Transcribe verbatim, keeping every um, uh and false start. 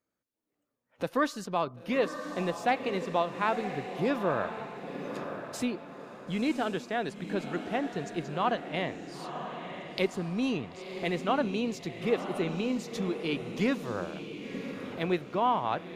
The first is about gifts, and the second is about having the giver. See, you need to understand this because repentance is not an end. It's a means, and it's not a means to gifts, it's a means to a giver. And with God,